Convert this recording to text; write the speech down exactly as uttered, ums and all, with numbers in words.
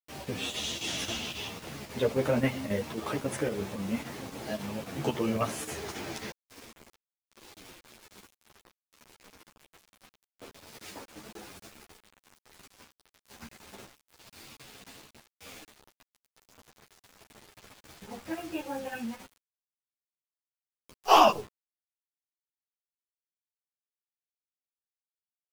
よし。じゃあこれからね、えーと、快活クラブの方にね、あの行こうと思います。